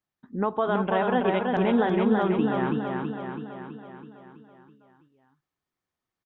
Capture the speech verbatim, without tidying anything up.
No poden rebre directament la llum del dia.